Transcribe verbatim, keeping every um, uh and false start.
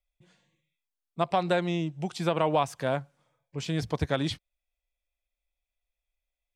na pandemii Bóg ci zabrał łaskę, bo się nie spotykaliśmy.